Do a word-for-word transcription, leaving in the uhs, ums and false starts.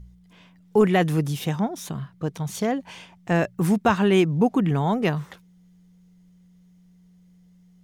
Au-delà de vos différences potentielles, euh, vous parlez beaucoup de langues.